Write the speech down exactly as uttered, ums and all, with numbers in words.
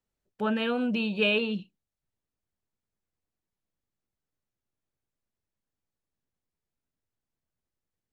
Poner un D J.